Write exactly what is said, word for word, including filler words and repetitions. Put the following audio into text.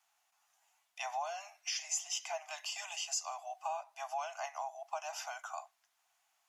Wir wollen schließlich kein willkürliches Europa, wir wollen ein Europa der Völker.